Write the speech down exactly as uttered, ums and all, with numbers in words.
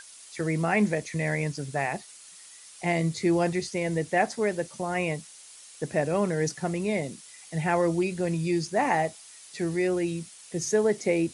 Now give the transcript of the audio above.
to remind veterinarians of that, and to understand that that's where the client, the pet owner, is coming in. And how are we going to use that to really facilitate